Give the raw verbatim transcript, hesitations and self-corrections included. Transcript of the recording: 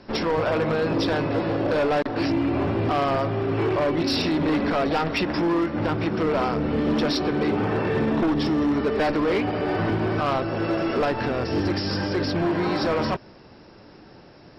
Natural elements and uh, like uh, uh, which make uh, young people young people uh, just make go to the bad way, uh, like uh, six six movies or something.